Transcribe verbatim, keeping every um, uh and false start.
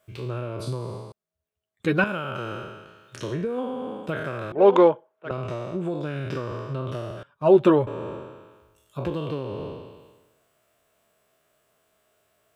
to naraz, no, keď nahráme to video, tak tá logo, tak nám tá úvodné intro, nám tá outro a potom to